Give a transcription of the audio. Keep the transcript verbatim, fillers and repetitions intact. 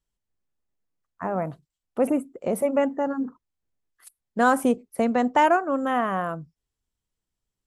Ah, bueno, pues sí, eh, se inventaron, no, sí, se inventaron una,